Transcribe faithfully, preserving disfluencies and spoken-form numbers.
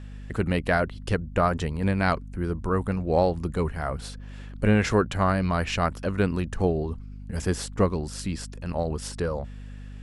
I could make out he kept dodging in and out through the broken wall of the goat house, but in a short time my shots evidently told, as his struggles ceased and all was still.